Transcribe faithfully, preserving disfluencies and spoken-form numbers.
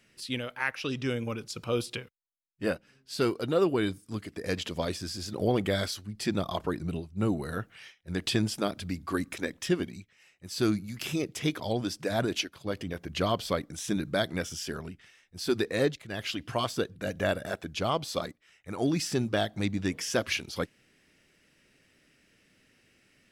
it's, you know, actually doing what it's supposed to. Yeah. So another way to look at the edge devices is in oil and gas, we tend to operate in the middle of nowhere, and there tends not to be great connectivity. And so you can't take all of this data that you're collecting at the job site and send it back necessarily. And so the edge can actually process that data at the job site and only send back maybe the exceptions, like